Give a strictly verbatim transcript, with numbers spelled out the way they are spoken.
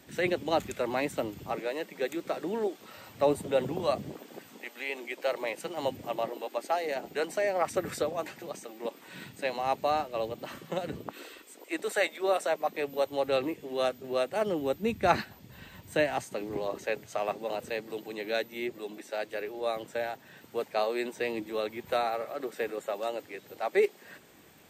Saya ingat banget gitar Mason, harganya tiga juta dulu, tahun sembilan dua. Dibeliin gitar Mason sama almarhum bapak saya. Dan saya ngerasa dosa banget tuh, astagfirullah. Saya maaf Pak kalau kata, aduh. Itu saya jual, saya pakai buat modal nih, buat buat anu, buat nikah. Saya astagfirullah, saya salah banget. Saya belum punya gaji, belum bisa cari uang. Saya buat kawin, saya ngejual gitar. Aduh, saya dosa banget gitu. Tapi